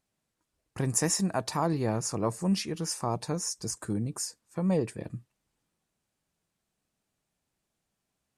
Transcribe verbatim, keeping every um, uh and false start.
Prinzessin Athalia soll auf Wunsch ihres Vaters, des Königs, vermählt werden.